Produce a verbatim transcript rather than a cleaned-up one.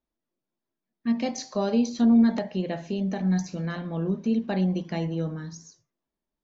Aquests codis són una taquigrafia internacional molt útil per indicar idiomes.